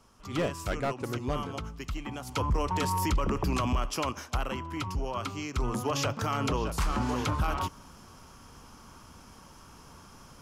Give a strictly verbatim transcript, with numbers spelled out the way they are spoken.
Yes, I got them in London. The killing us for protest, si bado tuna machon. R I P to our heroes, washa candles.